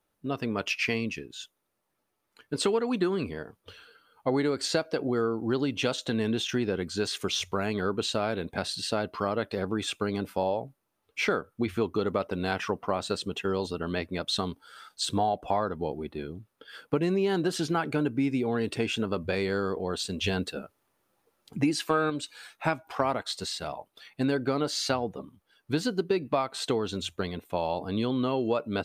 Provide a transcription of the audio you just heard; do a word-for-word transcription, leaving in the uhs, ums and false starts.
nothing much changes. And so what are we doing here? Are we to accept that we're really just an industry that exists for spraying herbicide and pesticide product every spring and fall? Sure, we feel good about the natural process materials that are making up some small part of what we do. But in the end, this is not going to be the orientation of a Bayer or a Syngenta. These firms have products to sell, and they're going to sell them. Visit the big box stores in spring and fall, and you'll know what